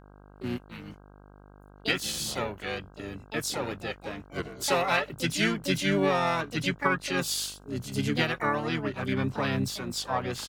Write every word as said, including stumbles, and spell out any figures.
Mm-mm. It's so good, dude. It's so addicting. So, uh, did you did you uh did you purchase? Did you, did you get it early? Have you been playing since August